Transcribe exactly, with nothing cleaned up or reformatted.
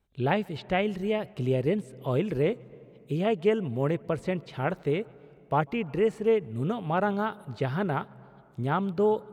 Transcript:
life style ᱨᱮᱭᱟᱜ clearance ᱟᱭᱚᱞ ᱨᱮ ᱮᱭᱟᱭ ᱜᱮᱞ ᱢᱚᱬᱮ ᱯᱟᱨᱥᱮᱱᱴ ᱪᱷᱟᱹᱲ ᱛᱮ ᱯᱟᱨᱴᱤ ᱰᱨᱮᱥ ᱨᱮ ᱱᱩᱱᱟᱹᱜ ᱢᱟᱨᱟᱝᱼᱟᱜ ᱡᱟᱦᱟᱱᱟᱜ ᱧᱟᱢ ᱫᱚ